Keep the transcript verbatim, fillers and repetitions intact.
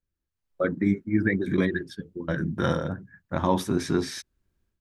What do you think is related to what the the hostess is